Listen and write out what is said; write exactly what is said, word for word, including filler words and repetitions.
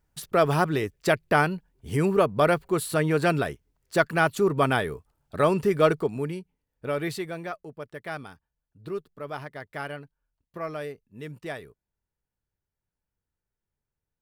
यस प्रभावले चट्टान, हिउँ र बरफको संयोजनलाई चकनाचुर बनायो, रौन्थीगढको मुनि र ऋषिगङ्गा उपत्यकामा द्रुत प्रवाहका कारण प्रलय निम्त्यायो।